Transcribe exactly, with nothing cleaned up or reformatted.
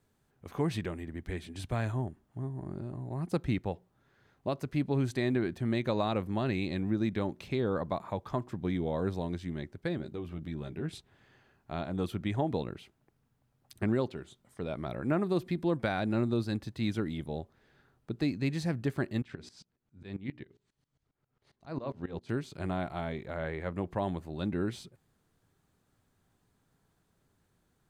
Of course you don't need to be patient. Just buy a home. Well, uh, lots of people. Lots of people who stand to, to make a lot of money and really don't care about how comfortable you are as long as you make the payment. Those would be lenders, uh, and those would be home builders and realtors, for that matter. None of those people are bad. None of those entities are evil, but they, they just have different interests than you do. I love realtors, and I, I, I have no problem with lenders.